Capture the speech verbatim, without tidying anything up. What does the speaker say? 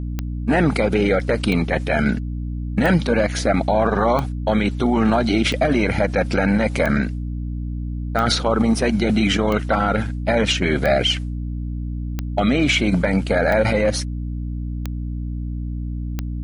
Nem kevés a tekintetem. Nem törekszem arra, ami túl nagy és elérhetetlen nekem. százharmincegyedik Zsoltár, első vers. A mélységben kell elhelyezni